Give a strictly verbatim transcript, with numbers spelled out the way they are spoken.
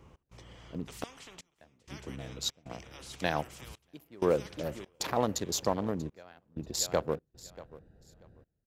And the function to a name a star. Now, if you're a, a talented astronomer and you go out and you discover it, discover it, discover it,